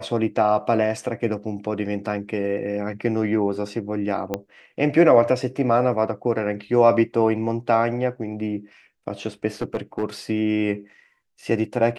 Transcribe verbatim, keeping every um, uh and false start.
solita palestra che dopo un po' diventa anche, anche noiosa, se vogliamo. E in più una volta a settimana vado a correre, anch'io abito in montagna, quindi faccio spesso percorsi sia di trekking